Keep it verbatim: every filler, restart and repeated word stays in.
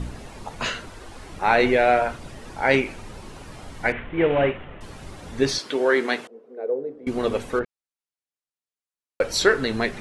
I, uh, I, I feel like this story might not only be one of the first, but certainly might be